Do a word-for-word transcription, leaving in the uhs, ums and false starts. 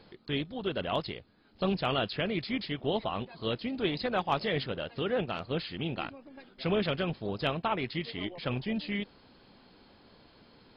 对部队的了解，增强了全力支持国防和军队现代化建设的责任感和使命感。省委省政府将大力支持省军区